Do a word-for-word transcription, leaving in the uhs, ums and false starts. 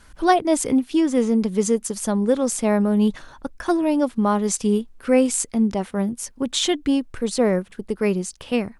Politeness infuses into visits of some little ceremony a coloring of modesty, grace, and deference, which should be preserved with the greatest care.